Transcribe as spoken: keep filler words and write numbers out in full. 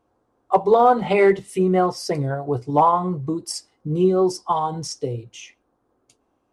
A blondhaired female singer with long boots kneels on stage.